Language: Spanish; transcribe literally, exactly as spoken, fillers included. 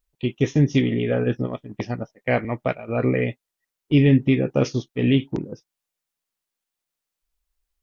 qué, qué sensibilidades nuevas empiezan a sacar, ¿no? Para darle identidad a sus películas.